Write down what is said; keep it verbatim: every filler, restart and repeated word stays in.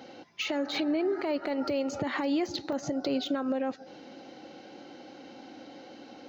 Shellchininkai contains the highest percentage number of